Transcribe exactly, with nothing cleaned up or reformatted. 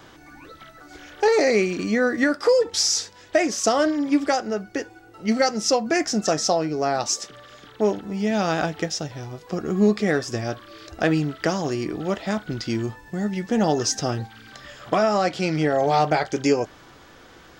Hey, you're you're Koops! Hey, son, you've gotten a bit you've gotten so big since I saw you last. Well, yeah, I guess I have, but who cares, Dad? I mean, golly, what happened to you? Where have you been all this time? Well, I came here a while back to deal with